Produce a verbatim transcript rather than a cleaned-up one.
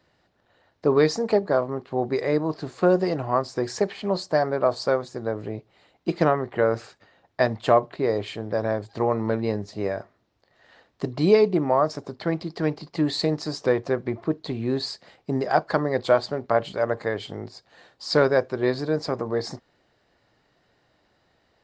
The Western Cape Government will be able to further enhance the exceptional standard of service delivery, economic growth, and job creation that have drawn millions here. The D A demands that the twenty twenty-two census data be put to use in the upcoming adjustment budget allocations so that the residents of the Western